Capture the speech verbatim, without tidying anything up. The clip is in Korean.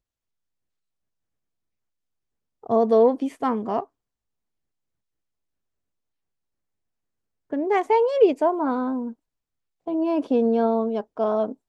어, 너무 비싼가? 근데 생일이잖아. 생일 기념 약간